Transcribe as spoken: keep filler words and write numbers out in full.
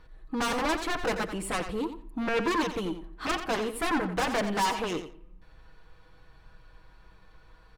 मानवाच्या प्रगतीसाठी मोबिलिटी हा कळीचा मुद्दा बनला आहे।